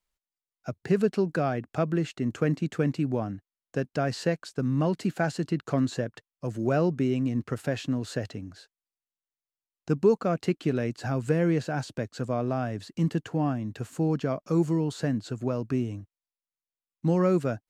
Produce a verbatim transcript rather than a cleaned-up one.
a pivotal guide published in twenty twenty-one that dissects the multifaceted concept of well-being in professional settings. The book articulates how various aspects of our lives intertwine to forge our overall sense of well-being. Moreover,